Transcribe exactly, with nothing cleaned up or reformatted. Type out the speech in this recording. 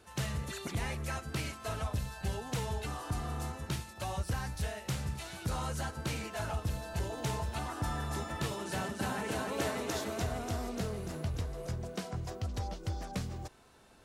Mi hai capito, no? Oh, oh. Cosa c'è? Cosa ti darò? Oh, oh. Tu cosa usai?